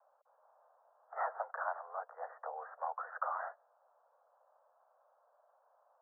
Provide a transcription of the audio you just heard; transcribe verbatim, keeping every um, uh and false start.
Had some kind of lucky I stole a smoker's car.